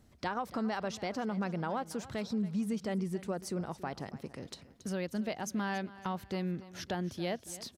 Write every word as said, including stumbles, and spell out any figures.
Darauf kommen wir aber später noch mal genauer zu sprechen, wie sich dann die Situation auch weiterentwickelt. So, jetzt sind wir erstmal auf dem Stand jetzt.